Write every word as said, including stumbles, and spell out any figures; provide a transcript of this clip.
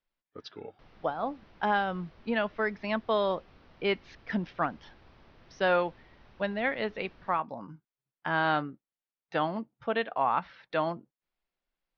That's cool. Well, um, you know, for example, it's confront. So when there is a problem, um, don't put it off. Don't